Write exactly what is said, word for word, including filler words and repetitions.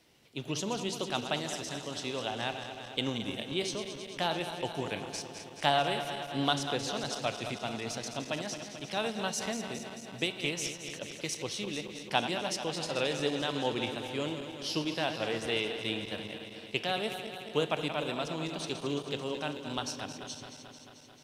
Incluso hemos visto campañas que se han conseguido ganar en un día y eso cada vez ocurre más. Cada vez más personas participan de esas campañas y cada vez más gente ve que es, que es posible cambiar las cosas a través de una movilización súbita a través de, de Internet, que cada vez puede participar de más movimientos que, produ que produzcan más cambios.